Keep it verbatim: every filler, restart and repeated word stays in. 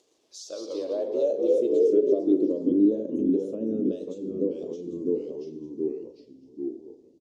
Saudi Arabia defeated the Republic of Korea in the final match in Doha.